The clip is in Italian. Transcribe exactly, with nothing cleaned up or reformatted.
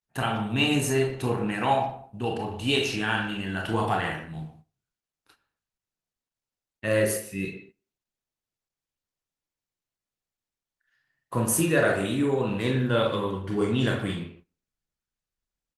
tra un mese tornerò dopo dieci anni nella tua Palermo. Eh sì. Considera che io nel uh, duemila qui